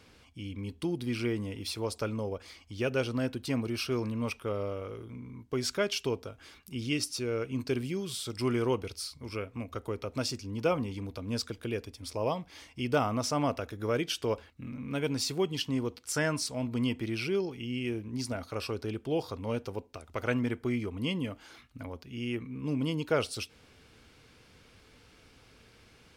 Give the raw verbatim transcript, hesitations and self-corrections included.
и MeToo движения, и всего остального. Я даже на эту тему решил немножко поискать что-то. И есть интервью с Джулией Робертс, уже ну, какое-то относительно недавнее, ему там несколько лет этим словам. И да, она сама так и говорит, что, наверное, сегодняшний вот ценз он бы не пережил, и не знаю, хорошо это или плохо, но это вот так, по крайней мере, по ее мнению. Вот. И ну, мне не кажется, что